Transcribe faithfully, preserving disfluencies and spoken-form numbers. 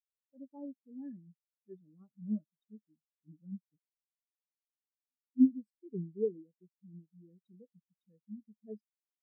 But if I was to learn, there's a lot more to turkeys than drumsticks. And it is fitting, really, at this time of year to look at the turkey, because